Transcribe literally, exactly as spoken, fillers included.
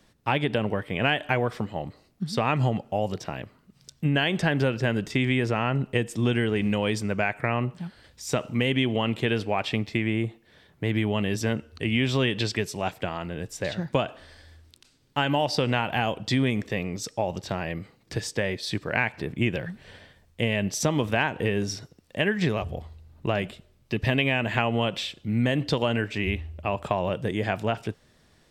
I get done working, and I, I work from home. Mm-hmm. So I'm home all the time. Nine times out of ten, the T V is on. It's literally noise in the background. Yep. So maybe one kid is watching T V. Maybe one isn't. Usually it just gets left on and it's there. Sure. But I'm also not out doing things all the time to stay super active either. Mm-hmm. And some of that is energy level. Like, depending on how much mental energy, I'll call it, that you have left,